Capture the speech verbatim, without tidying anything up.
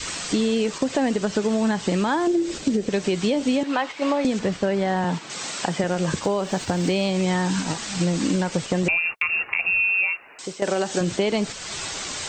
Y justamente pasó como una semana, yo creo que diez días máximo, y empezó ya a cerrar las cosas, pandemia, una cuestión de... se cerró la frontera.